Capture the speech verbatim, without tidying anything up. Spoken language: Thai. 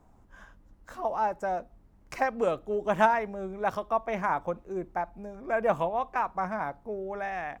เขาอาจจะแค่เบื่อกูก็ได้มึงแล้วเขาก็ไปหาคนอื่นแป๊บนึงแล้วเดี๋ยวเขาก็กลับมาหากูแหละ